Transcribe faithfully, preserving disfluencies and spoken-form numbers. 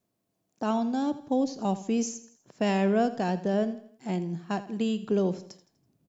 Towner Post Office Farrer Garden and Hartley Grove